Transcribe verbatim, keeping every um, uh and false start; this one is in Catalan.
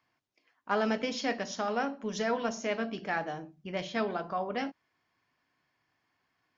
A la mateixa cassola poseu la ceba picada i deixeu-la coure